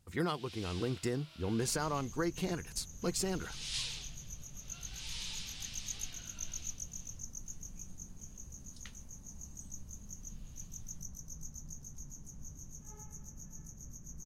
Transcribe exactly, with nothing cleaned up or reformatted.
If you're not looking on LinkedIn, you'll miss out on great candidates like Sandra.